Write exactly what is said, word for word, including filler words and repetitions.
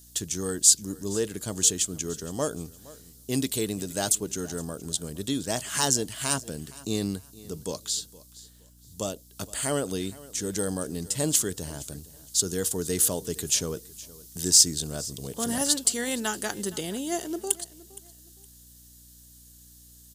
to George, related a conversation with George R. R. Martin, indicating that that's what George R. R. Martin was going to do. That hasn't happened in the books. But apparently, George R. R. Martin intends for it to happen, so therefore they felt they could show it this season rather than wait well, for next. Well, and hasn't Tyrion not gotten to Dany yet in the books?